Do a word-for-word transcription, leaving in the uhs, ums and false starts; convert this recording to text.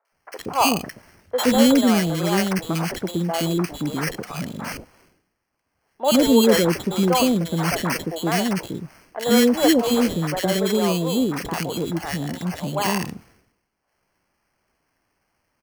Oh, this is annoying being fairly tedious at home. Modern Wardrobe took me again from the census to ninety, and there are a few occasions where they really are rude about what you can and can't wear.